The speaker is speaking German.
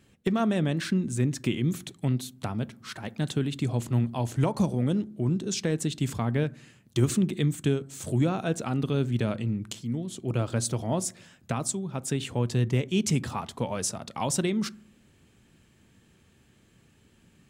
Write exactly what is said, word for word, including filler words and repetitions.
Immer mehr Menschen sind geimpft und damit steigt natürlich die Hoffnung auf Lockerungen und es stellt sich die Frage, dürfen Geimpfte früher als andere wieder in Kinos oder Restaurants? Dazu hat sich heute der Ethikrat geäußert. Außerdem